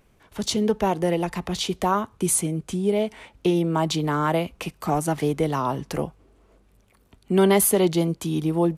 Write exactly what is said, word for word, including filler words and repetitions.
facendo perdere la capacità di sentire e immaginare che cosa vede l'altro. Non essere gentili vuol